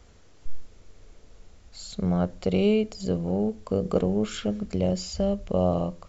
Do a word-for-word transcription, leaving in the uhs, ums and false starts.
смотреть звук игрушек для собак